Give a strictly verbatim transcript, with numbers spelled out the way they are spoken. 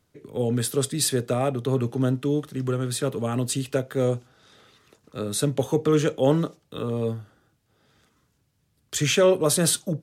o mistrovství světa do toho dokumentu, který budeme vysílat o Vánocích, tak jsem pochopil, že on přišel vlastně s